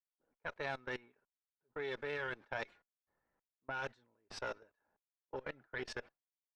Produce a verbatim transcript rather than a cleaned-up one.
cut down the degree of air intake marginally so that, or increase it